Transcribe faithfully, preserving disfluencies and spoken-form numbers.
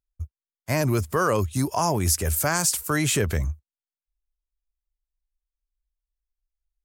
And with Burrow, you always get fast, free shipping.